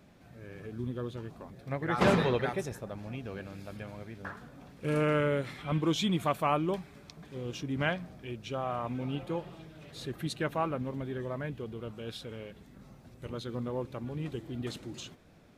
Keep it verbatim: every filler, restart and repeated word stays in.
è l'unica cosa che conta. Una curiosità al volo, perché sei stato ammonito che non l'abbiamo capito? Eh, Ambrosini fa fallo eh, su di me, è già ammonito, se fischia fallo a norma di regolamento dovrebbe essere per la seconda volta ammonito e quindi espulso.